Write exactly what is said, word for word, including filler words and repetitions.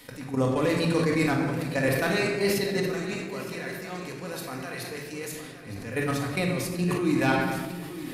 artículo polémico que viene a modificar esta ley es el de prohibir cualquier acción que pueda espantar especies en terrenos ajenos, incluida